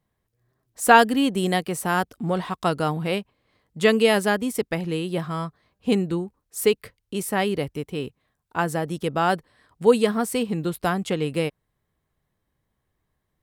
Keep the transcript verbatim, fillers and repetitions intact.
ساگری دینہ کے ساتھ ملحقہ گاؤں ہے جنگ آزادی سے پہلے یہاں ہندو، سکھ، عیسائی رہتے تھے آزادی کے بعد وہ یہاں سے ہندوستان چلے گئے۔